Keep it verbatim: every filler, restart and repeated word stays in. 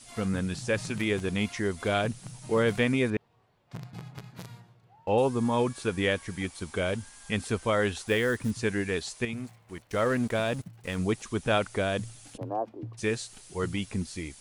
from the necessity of the nature of God, or of any of the all the modes of the attributes of God, insofar as they are considered as things which are in God, and which without God cannot exist or be conceived.